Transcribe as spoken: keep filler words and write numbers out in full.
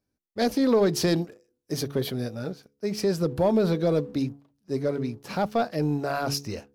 Matthew Lloyd said, "It's a question without notice." He says the Bombers have got to be they've got to be tougher and nastier.